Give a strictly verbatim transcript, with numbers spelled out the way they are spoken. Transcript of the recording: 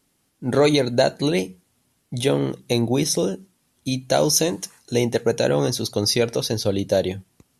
Roger Daltrey, John Entwistle y Townshend la interpretaron en sus conciertos en solitario.